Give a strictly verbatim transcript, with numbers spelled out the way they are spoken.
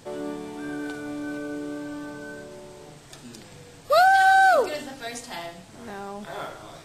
Woo! As good as the first time. No.